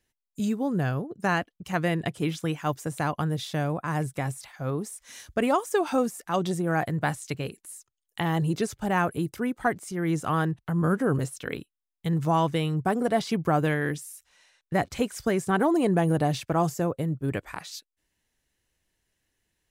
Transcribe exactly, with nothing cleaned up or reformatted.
You will know that Kevin occasionally helps us out on the show as guest host, but he also hosts Al Jazeera Investigates. And he just put out a three-part series on a murder mystery involving Bangladeshi brothers that takes place not only in Bangladesh, but also in Budapest.